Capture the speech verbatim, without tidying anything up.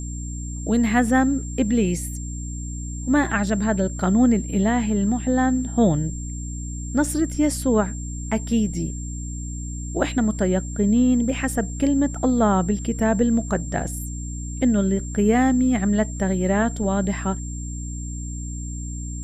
وانهزم إبليس. وما أعجب هذا القانون الإلهي المعلن هون، نصرة يسوع أكيدي، وإحنا متيقنين بحسب كلمة الله بالكتاب المقدس إنه القيامة عملت تغييرات واضحة